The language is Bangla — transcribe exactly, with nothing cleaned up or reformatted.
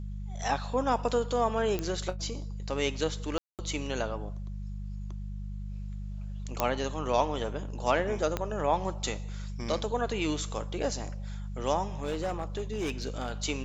এখন আপাতত আমার এক্সস্ট লাগছে, তবে এক্সস্ট তুলে চিমনে লাগাবো। ঘরে যতক্ষণ রং হয়ে যাবে, ঘরের যতক্ষণ না রং হচ্ছে ততক্ষণ তুই ইউজ কর, ঠিক আছে? রং হয়ে যাওয়া মাত্রই তুই চিমনি